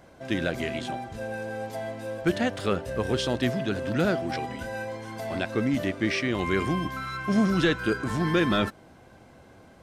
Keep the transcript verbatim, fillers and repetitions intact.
et la guérison. Peut-être ressentez-vous de la douleur aujourd'hui. On a commis des péchés envers vous, ou vous vous êtes vous-même